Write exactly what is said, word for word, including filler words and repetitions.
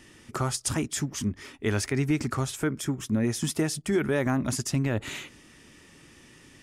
koste tre tusind, eller skal det virkelig koste fem tusind? Og jeg synes, det er så dyrt hver gang, og så tænker jeg,